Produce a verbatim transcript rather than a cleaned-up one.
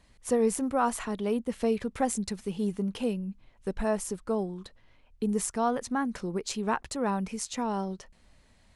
Sir Isumbras had laid the fatal present of the heathen king, the purse of gold, in the scarlet mantle which he wrapped around his child.